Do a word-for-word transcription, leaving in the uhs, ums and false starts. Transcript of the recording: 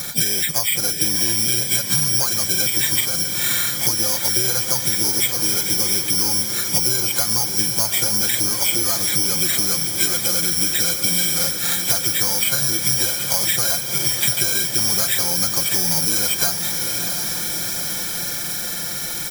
és azt szeretném vinni, mai napig ezt is hiszem, hogy a, a Béres nap is dolgozta, a Béretig azért tudom, a Béresten nap mint nap szembesül a főváros újabb és újabb jövetelezős bűncselekményével. Tehát, hogyha a Szennyő ügyet a saját kiterjedt nyomozásával megkapcsolna a Béresten,